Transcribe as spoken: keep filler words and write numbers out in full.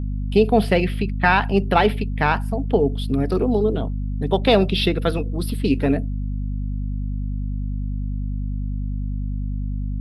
quem consegue ficar, entrar e ficar, são poucos. Não é todo mundo, não. Não é qualquer um que chega, faz um curso e fica, né?